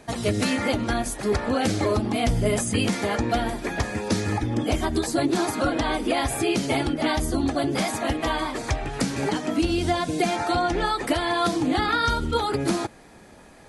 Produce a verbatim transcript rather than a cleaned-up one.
Te pide más, tu cuerpo necesita paz. Deja tus sueños volar y así tendrás un buen despertar. La vida te coloca una oportunidad.